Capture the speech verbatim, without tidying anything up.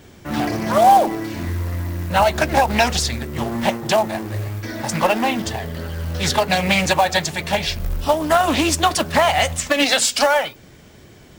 Oh! Now, I couldn't help noticing that your pet dog out there hasn't got a name tag. He's got no means of identification. Oh, no, he's not a pet. Then he's a stray.